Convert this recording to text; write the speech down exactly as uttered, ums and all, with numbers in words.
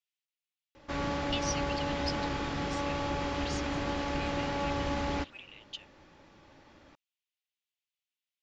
In seguito venne usato come maschera, forse in modo da creare alternativi fuorilegge.